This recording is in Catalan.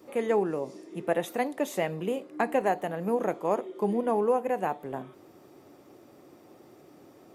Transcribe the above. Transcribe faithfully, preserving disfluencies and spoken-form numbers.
Aquella olor, i per estrany que sembli, ha quedat en el meu record com una olor agradable.